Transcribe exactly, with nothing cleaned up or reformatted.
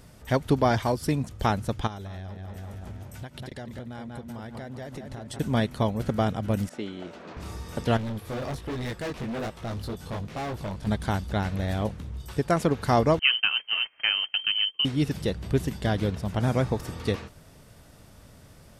Help to Buy Housing ผ่านสภาแล้วนักกิจกรรมประนามกฎหมายการย้ายถิ่นฐานชุดใหม่ของรัฐบาลอัลบานีซีอัตราเงินเฟ้อออสเตรเลียใกล้ถึงระดับต่ำสุดของเป้าของธนาคารกลางแล้วติดตามสรุปข่าวรอบที่ยี่สิบเจ็ดพฤศจิกายนสองพันห้าร้อยหกสิบเจ็ด